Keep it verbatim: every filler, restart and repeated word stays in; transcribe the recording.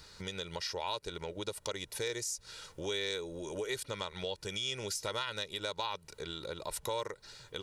من المشروعات اللي موجودة في قرية فارس، ووقفنا مع المواطنين واستمعنا إلى بعض الأفكار